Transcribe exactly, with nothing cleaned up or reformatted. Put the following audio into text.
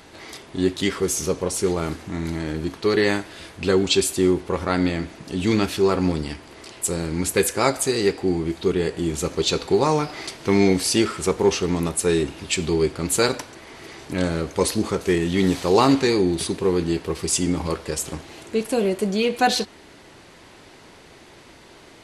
яких ось запросила Вікторія для участі у програмі «Юна філармонія». Це мистецька акція, яку Вікторія і започаткувала, тому всіх запрошуємо на цей чудовий концерт послухати юні таланти у супроводі професійного оркестру. Вікторія, тоді перше